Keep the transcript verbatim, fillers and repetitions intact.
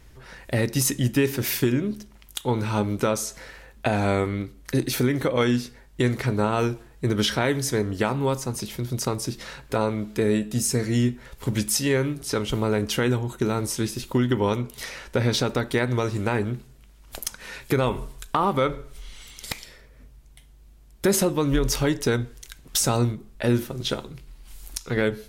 äh, diese Idee verfilmt und haben das, ähm, ich verlinke euch ihren Kanal in der Beschreibung. Sie werden im Januar zwanzig fünfundzwanzig dann die, die Serie publizieren. Sie haben schon mal einen Trailer hochgeladen, ist richtig cool geworden. Daher schaut da gerne mal hinein. Genau, aber deshalb wollen wir uns heute Psalm elf anschauen. Okay.